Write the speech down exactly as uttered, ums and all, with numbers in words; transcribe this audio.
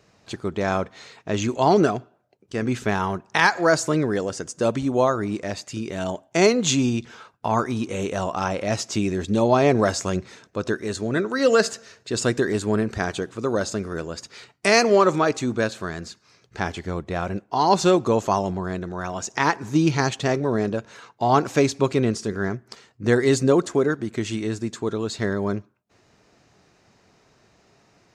Jericho Dowd, as you all know, can be found at Wrestling Realist. That's W R E S T L N G R E A L I S T. There's no I in wrestling, but there is one in Realist, just like there is one in Patrick for the Wrestling Realist. And one of my two best friends, Patrick O'Dowd. And also go follow Miranda Morales at the hashtag Miranda on Facebook and Instagram. There is no Twitter because she is the Twitterless heroine.